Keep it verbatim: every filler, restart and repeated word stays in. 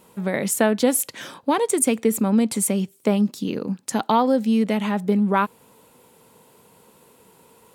So just wanted to take this moment to say thank you to all of you that have been rocking